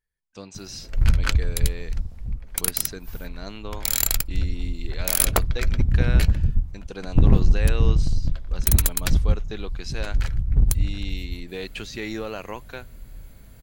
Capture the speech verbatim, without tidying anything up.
Entonces me quedé pues entrenando y agarrando técnica, entrenando los dedos, haciéndome más fuerte, lo que sea. Y de hecho sí he ido a La Roca